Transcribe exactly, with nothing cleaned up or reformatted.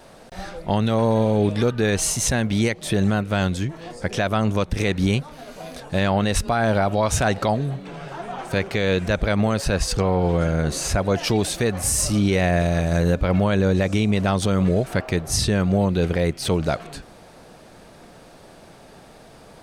On a au-delà de six cents billets actuellement de vendus. Fait que la vente va très bien. Euh, on espère avoir ça à le comble. Fait que d'après moi, ça sera euh, ça va être chose faite d'ici, euh, d'après moi, là, la game est dans un mois. Fait que d'ici un mois, on devrait être sold out.